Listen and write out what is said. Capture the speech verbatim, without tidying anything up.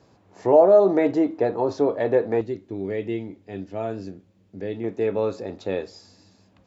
Floral Magic can also added magic to wedding entrance venue tables and chairs